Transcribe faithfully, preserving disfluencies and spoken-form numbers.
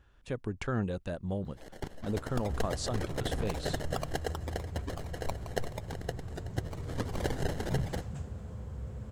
Shepard turned at that moment, and the colonel caught sight of his face.